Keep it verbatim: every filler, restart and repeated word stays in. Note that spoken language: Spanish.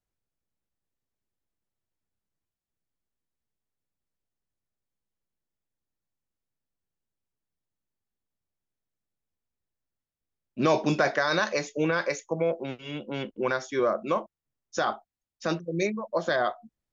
No, Punta Cana es una, es como un- un- una ciudad, ¿no? O sea, Santo Domingo, o sea,